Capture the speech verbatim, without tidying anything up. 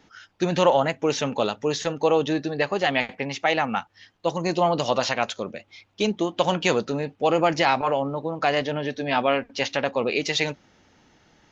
তুমি ধরো অনেক পরিশ্রম করলা, পরিশ্রম করো যদি তুমি দেখো যে আমি একটা জিনিস পাইলাম না, তখন কিন্তু তোমার মধ্যে হতাশা কাজ করবে। কিন্তু তখন কি হবে, তুমি পরের বার যে আবার অন্য কোনো কাজের জন্য যে তুমি আবার চেষ্টাটা করবে, এই চেষ্টা কিন্তু